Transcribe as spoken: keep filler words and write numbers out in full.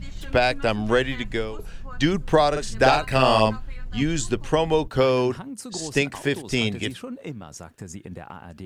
packed. I'm ready to go. dude products dot com. Use the promo code stink fifteen. Schon immer, sagte sie in der A R D.